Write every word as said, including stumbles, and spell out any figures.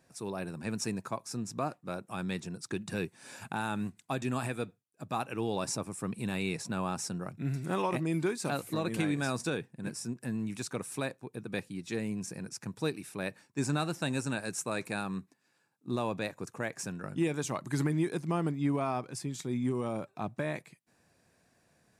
It's all eight of them. Haven't seen the coxswain's butt, but I imagine it's good too. Um, I do not have a, a butt at all. I suffer from N A S, no arse syndrome. Mm-hmm. And a lot of men do suffer a, from A lot of Kiwi males do. And it's and you've just got a flap at the back of your jeans and it's completely flat. There's another thing, isn't it? It's like um, lower back with crack syndrome. Yeah, that's right. Because, I mean, you, at the moment you are essentially, you are, are back